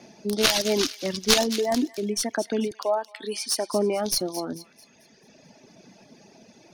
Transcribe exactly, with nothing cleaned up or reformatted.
mendearen erdialdean Eliza Katolikoa krisi sakonean zegoen.